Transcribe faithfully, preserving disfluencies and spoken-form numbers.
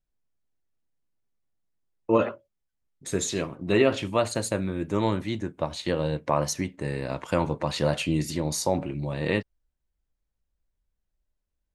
Ouais, c'est sûr. D'ailleurs, tu vois, ça, ça me donne envie de partir euh, par la suite. Et après, on va partir à la Tunisie ensemble, moi et elle.